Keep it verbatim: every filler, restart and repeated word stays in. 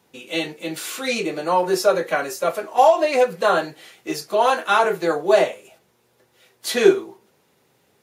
and, and freedom and all this other kind of stuff. And all they have done is gone out of their way to